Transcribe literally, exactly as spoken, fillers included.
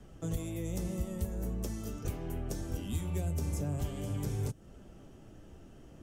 money in, you got the time.